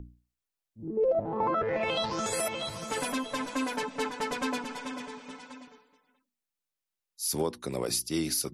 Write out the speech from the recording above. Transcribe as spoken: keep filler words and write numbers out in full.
Сводка новостей с